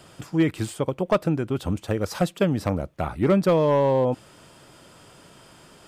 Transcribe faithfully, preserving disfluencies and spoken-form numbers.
후의 기술서가 똑같은데도 점수 차이가 사십 점 이상 났다. 이런 점